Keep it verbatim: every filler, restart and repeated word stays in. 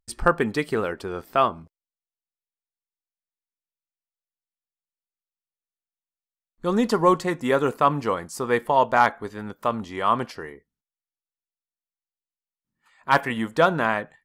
is perpendicular to the thumb. You'll need to rotate the other thumb joints so they fall back within the thumb geometry. After you've done that,